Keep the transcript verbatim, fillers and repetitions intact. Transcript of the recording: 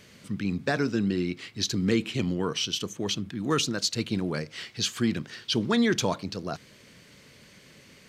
from being better than me is to make him worse, is to force him to be worse, and that's taking away his freedom. So when you're talking to left